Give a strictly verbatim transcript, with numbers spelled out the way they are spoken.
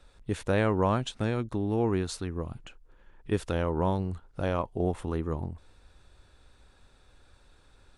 If they are right, they are gloriously right. If they are wrong, they are awfully wrong.